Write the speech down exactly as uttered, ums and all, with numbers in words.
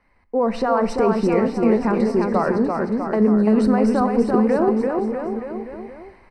Or shall I stay here in the Countess's garden and amuse myself with Udo?